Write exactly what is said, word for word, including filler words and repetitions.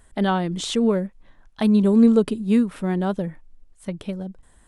And I am sure I need only look at you for another, said Caleb.